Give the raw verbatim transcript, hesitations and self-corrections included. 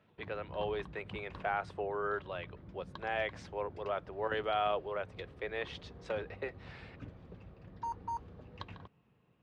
because I'm always thinking in fast forward, like what's next, what, what do I have to worry about, what do I have to get finished. So